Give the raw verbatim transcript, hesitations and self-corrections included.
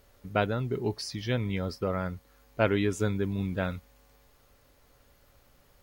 بدن به اکسیژن نیاز دارند برای زنده موندن.